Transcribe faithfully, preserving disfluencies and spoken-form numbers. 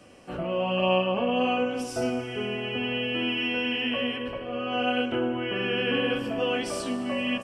Come, sleep, and with thy sweet